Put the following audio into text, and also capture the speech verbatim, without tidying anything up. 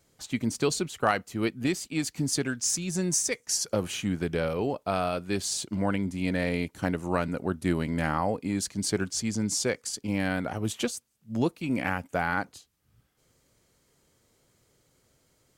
You can still subscribe to it. This is considered season six of Shoe the Dough. Uh, this Morning D N A kind of run that we're doing now is considered season six. And I was just looking at that.